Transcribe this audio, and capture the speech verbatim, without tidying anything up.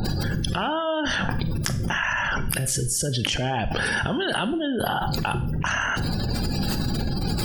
Uh, that's it's such a trap. I'm gonna, I'm gonna, uh, uh,